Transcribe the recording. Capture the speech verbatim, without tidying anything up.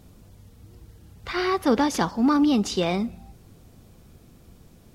他走到小红帽面前。